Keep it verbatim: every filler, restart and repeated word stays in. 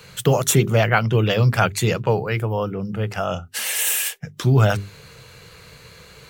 stort set hver gang, du har lavet en karakterbog, ikke? Og hvor Lundbæk har puha